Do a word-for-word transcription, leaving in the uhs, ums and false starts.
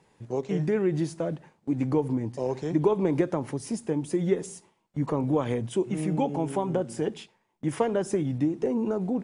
Okay. They registered with the government. Okay. The government get them for system, say yes, you can go ahead. So if you go confirm that search, you find that say you did, then you not good.